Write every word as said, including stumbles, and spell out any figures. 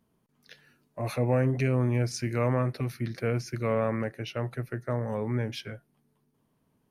آخه با این گرونی سیگار من تا فیلتر سیگارم نکشم که فکرم آروم نمیشه.